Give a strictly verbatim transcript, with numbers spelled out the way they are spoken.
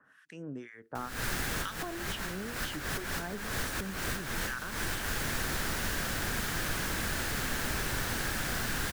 Entender, tá? Aparentemente foi mais uma questão de desgaste